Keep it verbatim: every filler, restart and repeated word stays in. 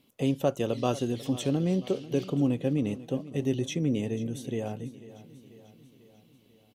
È infatti alla base del funzionamento del comune caminetto e delle ciminiere industriali.